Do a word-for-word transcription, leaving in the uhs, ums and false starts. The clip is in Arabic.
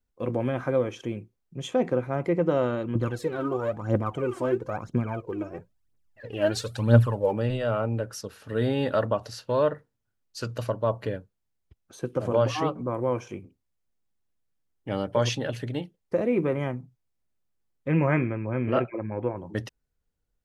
أربعمية حاجة وعشرين، مش فاكر. احنا كده كده المدرسين قالوا هيبع- هيبعتوا لي الفايل بتاع اسماء العيال كلها يعني. يعني ستمية في أربعمية، عندك صفرين أربع أصفار. ستة في أربعة بكام؟ ستة في أربعة أربعة وعشرين. بأربعة وعشرين. يعني أربعة وعشرين ألف جنيه. تقريبا يعني. المهم المهم لا، نرجع لموضوعنا.